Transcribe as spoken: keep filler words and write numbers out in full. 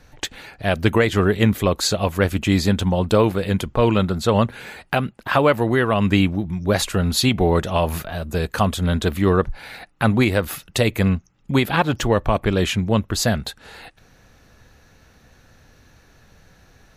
Uh, the greater influx of refugees into Moldova, into Poland and so on. Um, however, we're on the western seaboard of uh, the continent of Europe, and we have taken, we've added to our population one percent.